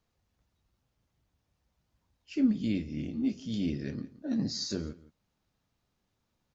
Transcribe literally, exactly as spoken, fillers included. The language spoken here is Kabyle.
Kemm yid-i nekk yid-m ad nseb.